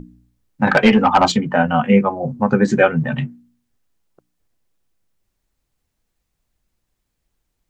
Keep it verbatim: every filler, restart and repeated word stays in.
なんか L の話みたいな映画もまた別であるんだよね。